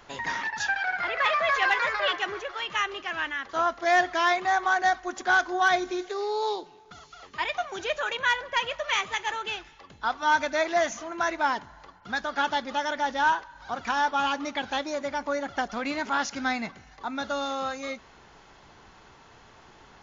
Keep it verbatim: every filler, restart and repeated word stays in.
अरे भाई कोई जबरदस्ती है क्या? मुझे कोई काम नहीं करवाना। तो फिर काहे ने माने पुचका खुआई थी तू? अरे तो मुझे थोड़ी मालूम था कि तुम ऐसा करोगे। अब आगे देख ले, सुन हमारी बात। मैं तो खाता पीता कर का जा और खाया बार आदमी करता भी है, देखा कोई रखता थोड़ी ने फास्ट की मायने। अब मैं तो ये